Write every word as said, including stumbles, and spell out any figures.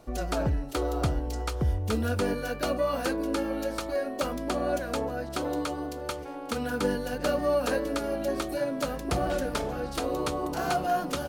Una bella cabo hai con le squemba mora wacho. Una bella cabo hai con le squemba mora wacho.